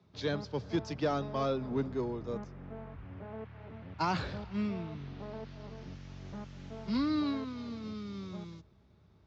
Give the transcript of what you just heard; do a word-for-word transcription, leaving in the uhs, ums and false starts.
Jams vor vierzig Jahren mal einen Win geholt hat. Ach, mh. Mh.